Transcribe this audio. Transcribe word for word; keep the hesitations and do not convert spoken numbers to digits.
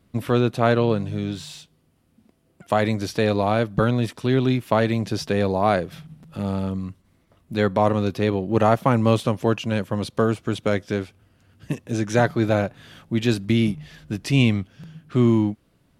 for the title and who's fighting to stay alive. Burnley's clearly fighting to stay alive. Um, they're bottom of the table. What I find most unfortunate from a Spurs perspective is exactly that. We just beat the team who